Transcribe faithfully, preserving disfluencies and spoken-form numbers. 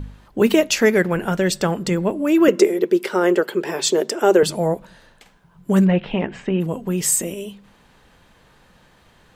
We get triggered when others don't do what we would do to be kind or compassionate to others, or when they can't see what we see.